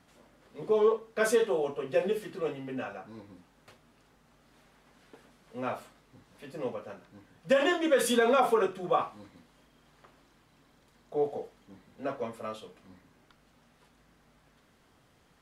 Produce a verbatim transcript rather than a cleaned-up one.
nko kaseto woto janni fitino nyimbinala ngaf fitino batana janni mbi be sila ngafo le tuba koko na conference